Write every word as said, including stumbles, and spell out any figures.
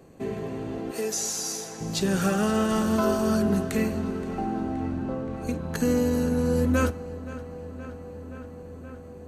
इस जहान के एक